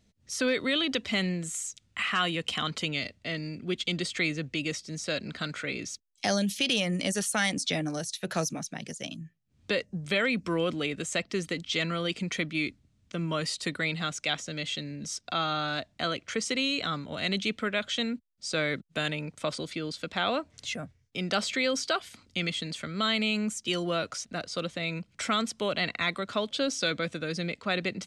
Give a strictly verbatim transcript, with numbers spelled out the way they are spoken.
So it really depends how you're counting it and which industries are biggest in certain countries. Ellen Fidian is a science journalist for Cosmos magazine. But very broadly, the sectors that generally contribute the most to greenhouse gas emissions are electricity um, or energy production, so burning fossil fuels for power. Sure. Industrial stuff, emissions from mining, steelworks, that sort of thing. Transport and agriculture, so both of those emit quite a bit into